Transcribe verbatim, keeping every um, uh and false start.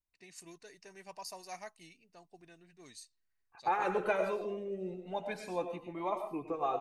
que tem fruta, e também vai passar a usar haki, então combinando os dois. Ah, Sacou? no caso, um- uma pessoa que comeu a fruta lá